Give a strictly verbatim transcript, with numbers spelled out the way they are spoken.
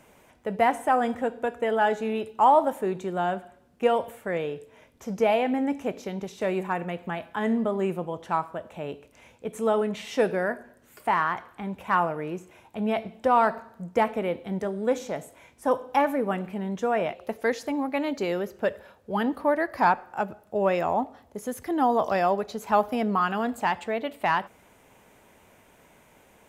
The best-selling cookbook that allows you to eat all the food you love, guilt-free. Today I'm in the kitchen to show you how to make my unbelievable chocolate cake. It's low in sugar, fat, and calories, and yet dark, decadent, and delicious, so everyone can enjoy it. The first thing we're gonna do is put one quarter cup of oil. This is canola oil, which is healthy in monounsaturated fat.